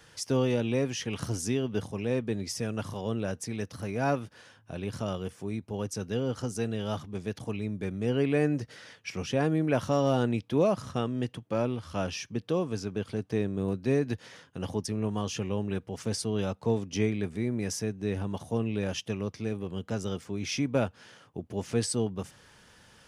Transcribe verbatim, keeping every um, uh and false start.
היסטוריה לב של חזיר וחולה בניסיון אחרון להציל את חייו. ההליך הרפואי פורץ הדרך הזה נערך בבית חולים במרילנד. שלושה ימים לאחר הניתוח המטופל חש בטוב, וזה בהחלט מעודד. אנחנו רוצים לומר שלום לפרופסור יעקב ג'יי לוי, מייסד המכון להשתלות לב במרכז הרפואי שיבא, ופרופסור בפ...